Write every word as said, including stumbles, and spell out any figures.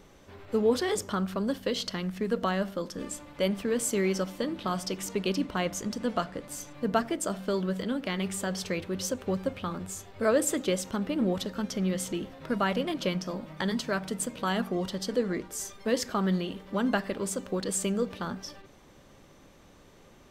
The water is pumped from the fish tank through the biofilters, then through a series of thin plastic spaghetti pipes into the buckets. The buckets are filled with inorganic substrate which support the plants. Growers suggest pumping water continuously, providing a gentle, uninterrupted supply of water to the roots. Most commonly, one bucket will support a single plant.